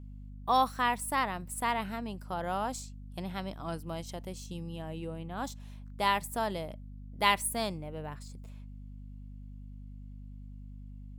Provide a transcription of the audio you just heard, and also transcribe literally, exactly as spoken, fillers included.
آخر سرم سر همین کاراش، یعنی همین آزمایشات شیمیایی و ایناش، در سال در سن ببخشید